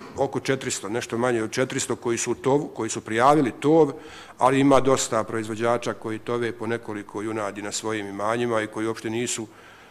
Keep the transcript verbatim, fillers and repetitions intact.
oko četiristo, nešto manje od četiristo koji su, tov, koji su prijavili tov, ali ima dosta proizvođača koji tove po nekoliko junadi na svojim imanjima i koji uopšte nisu